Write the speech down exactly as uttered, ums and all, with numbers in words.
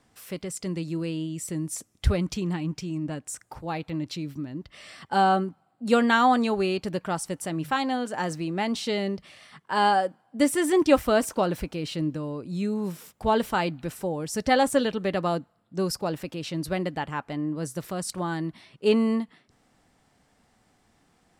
fittest in the U A E since twenty nineteen. That's quite an achievement. Um, you're now on your way to the CrossFit semifinals, as we mentioned. Uh, this isn't your first qualification, though. You've qualified before. So tell us a little bit about those qualifications. When did that happen? Was the first one in